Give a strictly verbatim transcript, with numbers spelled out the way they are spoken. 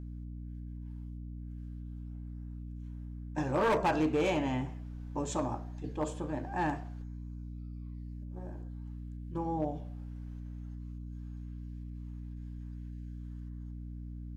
Allora lo parli bene, o insomma, piuttosto bene, eh. Eh, No,